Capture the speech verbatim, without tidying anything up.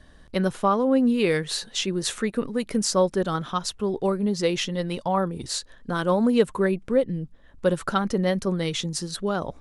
In the following years, she was frequently consulted on hospital organization in the armies, not only of Great Britain, but of continental nations as well.